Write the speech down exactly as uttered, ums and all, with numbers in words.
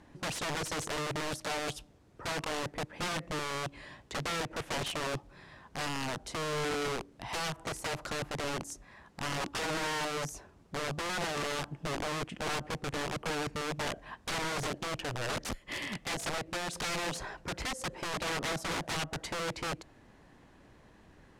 For services in the Blue Stars program prepared me to be a professional, uh, to have the self-confidence. Um, I was, well, believe it or not, a lot of people don't agree with me, but I was an introvert. And so if Blue Stars participated, I also had the opportunity to